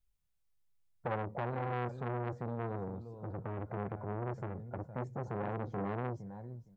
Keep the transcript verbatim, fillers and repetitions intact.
Pero ¿cuáles son así los, o sea, para que me recomiendes a- artistas allá originales?